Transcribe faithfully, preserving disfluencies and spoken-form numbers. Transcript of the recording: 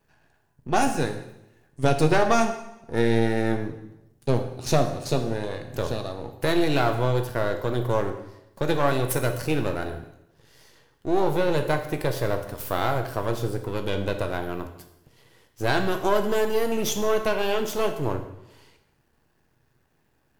מה זה? ואתה יודע מה? טוב, עכשיו, עכשיו אפשר לעבור. תן לי לעבור איתך, קודם כל, קודם כל אני רוצה להתחיל ברעיון. הוא עובר לטקטיקה של התקפה, רק חבל שזה קורה בעמדת הרעיונות. זה היה מאוד מעניין לשמוע את הרעיון שלו אתמול.